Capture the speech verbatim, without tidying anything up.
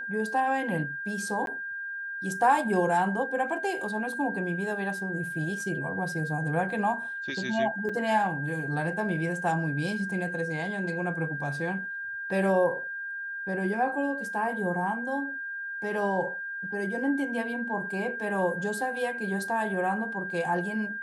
yo estaba en el piso y estaba llorando, pero aparte, o sea, no es como que mi vida hubiera sido difícil o algo así, o sea, de verdad que no. Sí, Yo sí, tenía, sí. yo tenía- yo- la neta, mi vida estaba muy bien, yo tenía trece años, ninguna preocupación, pero, pero yo me acuerdo que estaba llorando, pero, pero yo no entendía bien por qué, pero yo sabía que yo estaba llorando porque alguien